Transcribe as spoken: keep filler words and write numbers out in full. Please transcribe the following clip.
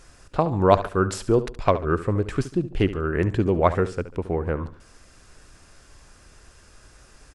Tom Rockford spilt powder from a twisted paper into the water set before him.